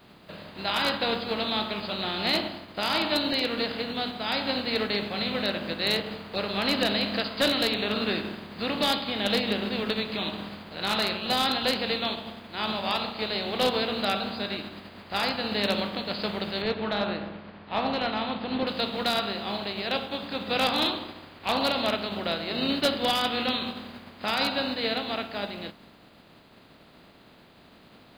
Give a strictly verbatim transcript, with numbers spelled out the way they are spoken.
இந்த ஆயத்தை வச்சு உலமாக்கள் சொன்னாங்க, தாய் தந்தையருடைய ஹித்மத், தாய் தந்தையருடைய பணிவிட இருக்குது, ஒரு மனிதனை கஷ்ட நிலையிலிருந்து, துர்பாக்கிய நிலையிலிருந்து விடுவிக்கும். அதனால எல்லா நிலைகளிலும் நாம வாழ்க்கையில எவ்வளவு இருந்தாலும் சரி, தாய் தந்தையரை மட்டும் கஷ்டப்படுத்தவே கூடாது, அவங்கள நாம துன்புறுத்தக்கூடாது. அவங்களுடைய இறப்புக்கு பிறகும் அவங்கள மறக்கக்கூடாது. எந்த துவாவிலும் தாய் தந்தையரை மறக்காதீங்க.